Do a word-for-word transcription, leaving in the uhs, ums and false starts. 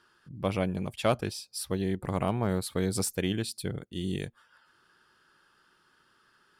бажання навчатись своєю програмою, своєю застарілістю, і